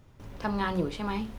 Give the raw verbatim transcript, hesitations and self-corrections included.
ทำงานอยู่ใช่ไหม